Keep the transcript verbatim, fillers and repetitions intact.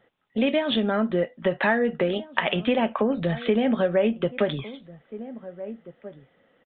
L'hébergement de The Pirate Bay a été la cause d'un célèbre raid de police.